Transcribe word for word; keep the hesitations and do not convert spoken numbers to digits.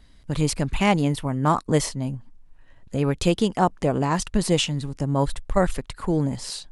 But his companions were not listening. They were taking up their last positions with the most perfect coolness.